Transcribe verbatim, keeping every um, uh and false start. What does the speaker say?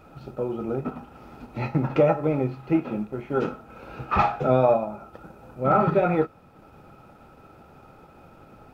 supposedly, and Kathleen is teaching for sure. Uh, when I was down here